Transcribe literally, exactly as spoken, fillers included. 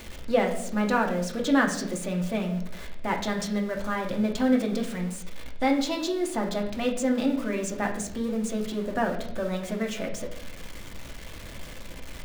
Yes, my daughters, which amounts to the same thing, that gentleman replied in a tone of indifference, then changing the subject made some inquiries about the speed and safety of the boat, the length of her trips,